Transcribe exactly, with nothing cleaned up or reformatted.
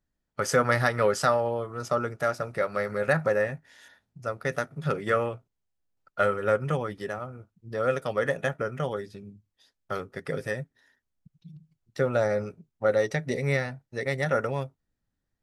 Hồi xưa mày hay ngồi sau sau lưng tao xong kiểu mày mày rap bài đấy, xong cái tao cũng thử vô. Ừ, lớn rồi gì đó, nhớ là còn mấy đoạn rap lớn rồi thì- ừ, kiểu kiểu thế. Chung là bài đấy chắc dễ nghe, dễ nghe nhất rồi đúng không?